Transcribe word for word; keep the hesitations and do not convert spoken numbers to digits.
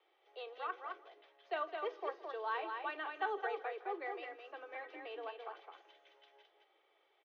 in Rockland. So, so this fourth of July, why not celebrate by programming some American-made electronics?